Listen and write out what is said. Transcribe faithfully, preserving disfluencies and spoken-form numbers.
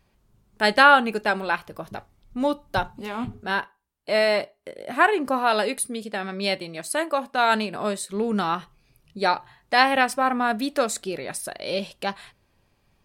Tai tää on niinku tää mun lähtökohta. Mutta Joo. mä, äh, Harryn kohdalla yksi, mitä mä mietin jossain kohtaa, niin olisi Luna. Ja tää heräsi varmaan vitoskirjassa ehkä.